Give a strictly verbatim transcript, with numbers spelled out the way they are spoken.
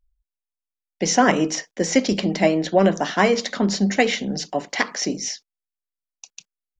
Besides, the city contains one of the highest concentrations of taxis.